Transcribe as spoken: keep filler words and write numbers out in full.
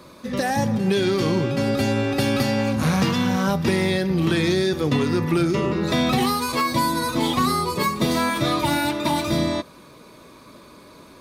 That noon, I've been living with the blues.